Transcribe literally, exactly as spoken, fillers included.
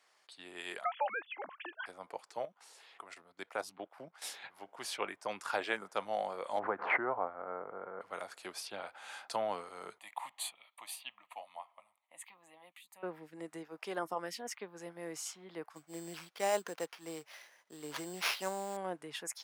qui est très important. Comme je me déplace beaucoup, beaucoup sur les temps de trajet, notamment euh, en voiture, euh, voilà, ce qui est aussi un temps euh, d'écoute possible pour moi. Voilà. Est-ce que vous aimez plutôt, vous venez d'évoquer l'information, est-ce que vous aimez aussi le contenu musical, peut-être les, les émissions, des choses qui